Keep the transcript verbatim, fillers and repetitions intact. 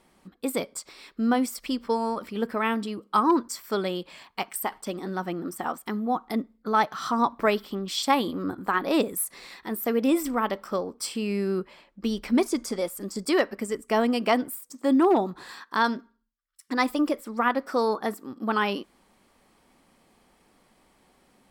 is it? Most people, if you look around you, aren't fully accepting and loving themselves. And what an like heartbreaking shame that is. And so it is radical to be committed to this and to do it because it's going against the norm. Um, and I think it's radical as when I